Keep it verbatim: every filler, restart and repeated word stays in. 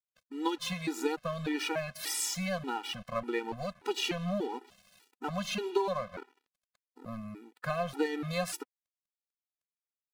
но через это Он решает все наши проблемы. Вот почему нам очень дорого каждое место,